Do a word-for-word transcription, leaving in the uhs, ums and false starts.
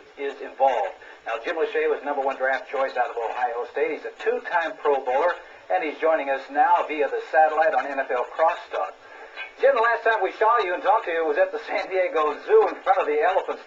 is involved. Now, Jim Lachey was number one draft choice out of Ohio State. He's a two-time Pro Bowler, and he's joining us now via the satellite on N F L Crosstalk. Jim, the last time we saw you and talked to you was at the San Diego Zoo in front of the elephants.